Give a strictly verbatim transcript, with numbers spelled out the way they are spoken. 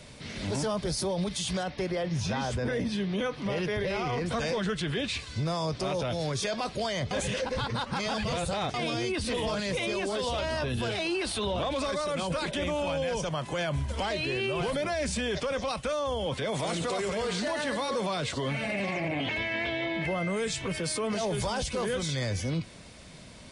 Uhum. Você é uma pessoa muito desmaterializada, né? Desprendimento material. Ele, ele, tá com conjuntivite? Não, eu tô ah, tá. com... Isso é maconha. Minha mãe, é isso, Lorde. É isso, Lorde. É isso, Lorde. Vamos agora ao destaque do... Essa maconha é pai é dele. Não é? Fluminense, Tony Platão. Tem o Vasco pela frente. Motivado o Vasco. Boa noite, professor. É o Vasco ou é o Fluminense?